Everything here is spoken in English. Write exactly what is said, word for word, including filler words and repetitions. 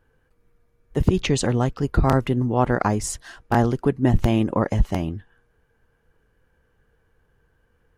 The features are likely carved in water ice by liquid methane or ethane.